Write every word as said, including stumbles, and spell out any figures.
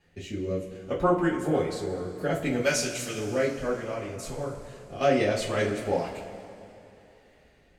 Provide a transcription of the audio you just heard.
issue of appropriate voice, or crafting a message for the right target audience, or, ah yes, writer's block.